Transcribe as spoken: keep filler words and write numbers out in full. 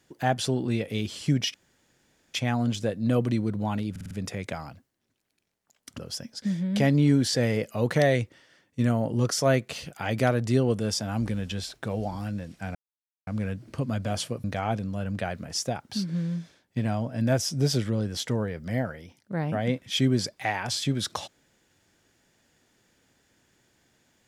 absolutely a huge challenge that nobody would want to even take on. Those things. Mm-hmm. Can you say, okay, you know, it looks like I got to deal with this and I'm going to just go on and, and I'm going to put my best foot in God and let him guide my steps. Mm-hmm. You know, and that's, this is really the story of Mary, right? Right. She was asked, she was called